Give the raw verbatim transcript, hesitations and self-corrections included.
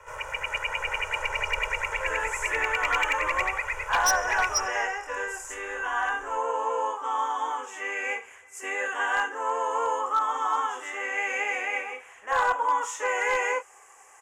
Sur un oranger, sur un oranger, la branchée.